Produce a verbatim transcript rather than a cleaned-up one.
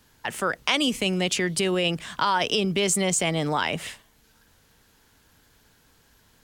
for anything that you're doing uh, in business and in life.